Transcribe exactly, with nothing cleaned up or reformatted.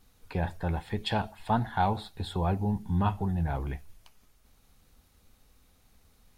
que hasta la fecha Funhouse es su álbum más vulnerable.